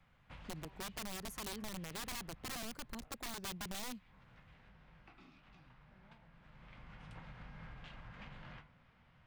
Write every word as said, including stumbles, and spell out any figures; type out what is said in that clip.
இந்த கூட்ட நெரிசலில் நம் நகைகளை பத்திரமாக பார்த்துக் கொள்ள வேண்டுமே.